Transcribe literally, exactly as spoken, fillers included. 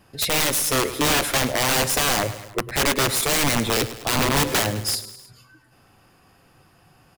chance to hear from R S I, repetitive strain injury, on the weekends.